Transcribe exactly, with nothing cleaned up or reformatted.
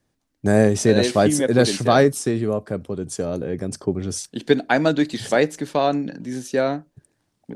Nee, ich sehe in der Äh, Schweiz, viel mehr in der Potenzial. Schweiz sehe ich überhaupt kein Potenzial, ey. Ganz komisches. Ich bin einmal durch die Schweiz gefahren dieses Jahr.